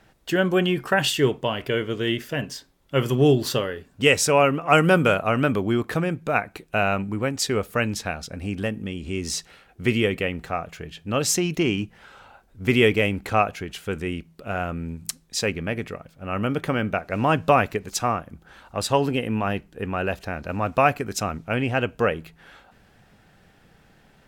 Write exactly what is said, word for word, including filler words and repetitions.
Do you remember when you crashed your bike over the fence? Over the wall, sorry. Yeah, so I, I remember. I remember we were coming back. Um, we went to a friend's house and he lent me his video game cartridge. Not a C D, video game cartridge for the um, Sega Mega Drive. And I remember coming back. And my bike at the time, I was holding it in my in my left hand. And my bike at the time only had a brake